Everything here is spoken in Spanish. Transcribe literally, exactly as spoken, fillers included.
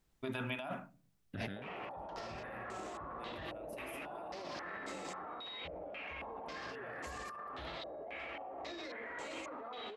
Voy a terminar. Ujú.